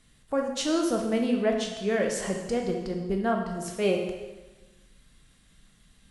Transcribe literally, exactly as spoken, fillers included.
for the chills of many wretched years had deadened and benumbed his faith.